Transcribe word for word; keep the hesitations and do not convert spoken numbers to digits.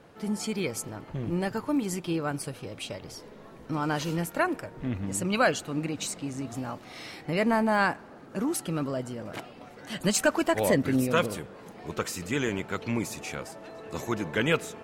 Интересно, mm. на каком языке Иван с Софьей общались? Ну, она же иностранка. Mm-hmm. Я сомневаюсь, что он греческий язык знал. Наверное, она русским овладела. Значит, какой-то акцент О, у нее был. Представьте, вот так сидели они, как мы сейчас. Заходит гонец,